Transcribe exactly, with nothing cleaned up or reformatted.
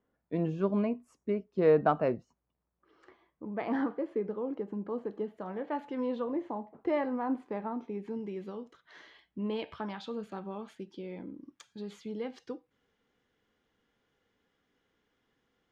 Une journée typique euh, dans ta vie? Ben, en fait, c'est drôle que tu me poses cette question-là parce que mes journées sont tellement différentes les unes des autres. Mais première chose à savoir, c'est que hum, je suis lève-tôt.